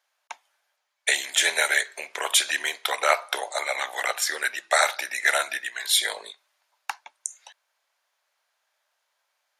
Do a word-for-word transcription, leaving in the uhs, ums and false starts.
È in genere un procedimento adatto alla lavorazione di parti di grandi dimensioni.